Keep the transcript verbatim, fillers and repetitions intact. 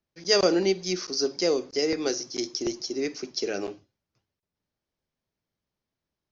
by'abantu n'ibyifuzo byabo byari bimaze igihe kirekire bipfukiranwa